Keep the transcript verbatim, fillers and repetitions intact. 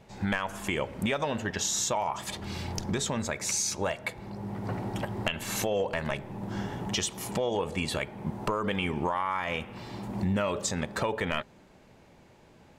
mouthfeel. The other ones were just soft. This one's like slick and full and like just full of these like bourbony rye notes and the coconut.